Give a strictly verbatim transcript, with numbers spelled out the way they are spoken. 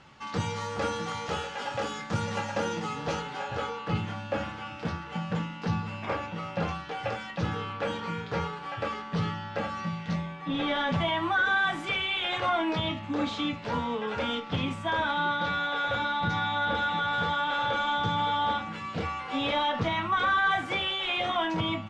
याद माज़ीओं में खुशी पूरे किस्सा, याद माज़ीओं में